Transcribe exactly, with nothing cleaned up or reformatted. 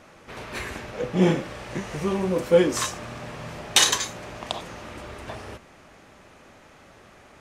Put it on my face.